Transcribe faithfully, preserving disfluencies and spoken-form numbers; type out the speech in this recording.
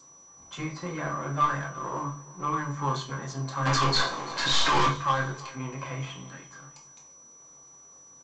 Tutor, yeah, or a lawyer, or law enforcement is entitled to store private communication data.